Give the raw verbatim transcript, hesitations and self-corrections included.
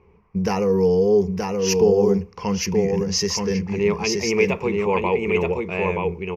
that are all that are scoring, contributing, assisting. And you, and you made that point before about you made that point before about you know